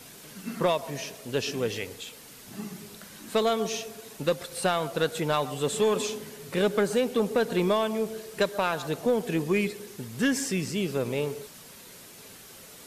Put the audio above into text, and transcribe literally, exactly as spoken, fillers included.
próprios das suas gentes. Falamos da produção tradicional dos Açores, que representa um património capaz de contribuir decisivamente